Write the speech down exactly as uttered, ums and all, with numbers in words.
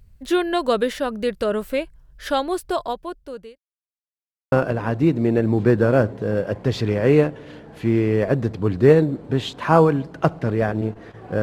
এর জন্য গবেষকদের তরফে সমস্ত অপত্যদের العديد من المبادرات التشريعية في عدة بلدان باش تحاول تأثر يعني